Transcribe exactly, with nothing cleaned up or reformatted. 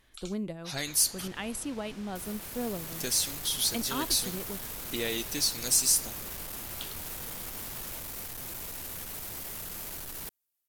The window, Heinz with an icy white muslin frill over it, sous sa and opposite it was et a été son assistant.